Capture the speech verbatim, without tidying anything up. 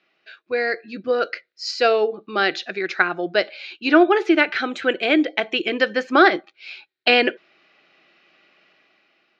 where you book so much of your travel, but you don't want to see that come to an end at the end of this month. And